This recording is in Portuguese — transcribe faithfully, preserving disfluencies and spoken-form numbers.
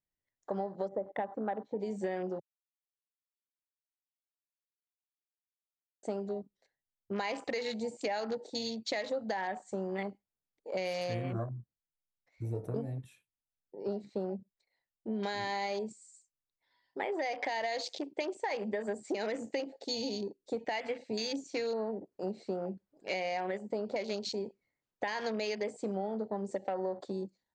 Como você ficar se martirizando, sendo mais prejudicial do que te ajudar, assim, né? Sim, É, não, exatamente. enfim, mas, mas é, cara, acho que tem saídas, assim, ao mesmo tempo que, que tá difícil, enfim, é, ao mesmo tempo que a gente tá no meio desse mundo, como você falou, que